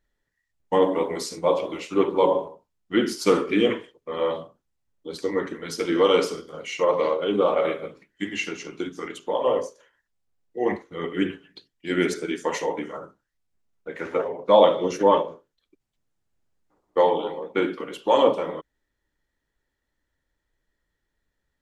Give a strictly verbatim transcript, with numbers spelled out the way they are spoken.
manuprāt, mēs esam atraduši ļoti labu vidusceļu tiem. Es domāju, ka mēs arī varēsim šādā veidā arī finišēt šo teritorijas plānojumu un viņu ieviest arī pašvaldībām. Tālāk došu vārdu galvenajiem teritorijas plānotājiem.